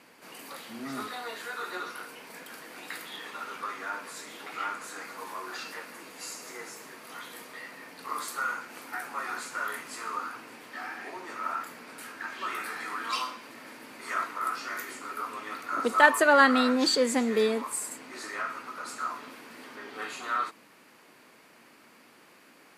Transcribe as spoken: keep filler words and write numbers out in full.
Вытацывала нынешний зомбец.